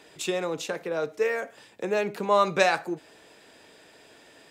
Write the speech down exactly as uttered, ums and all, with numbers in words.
channel and check it out there. And then come on back. We'll